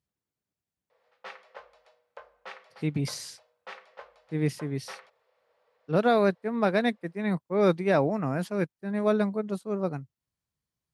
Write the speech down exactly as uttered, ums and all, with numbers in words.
Hippies, hippies, hippies. La otra cuestión bacana es que tienen juegos día uno. Esa cuestión igual la encuentro súper bacán.